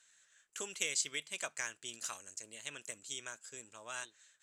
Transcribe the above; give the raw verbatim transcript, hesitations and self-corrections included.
ทุ่มเทชีวิตให้กับการปีนเขาหลังจากเนี้ยให้มันเต็มที่มากขึ้นเพราะว่า